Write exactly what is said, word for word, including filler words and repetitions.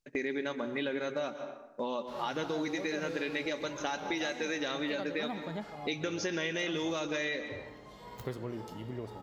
तेरे बिना मन नहीं लग रहा था। और आदत हो गई थी तेरे साथ रहने की, अपन साथ भी जाते थे जहाँ भी जाते थे। अब एकदम से नए नए लोग आ गए।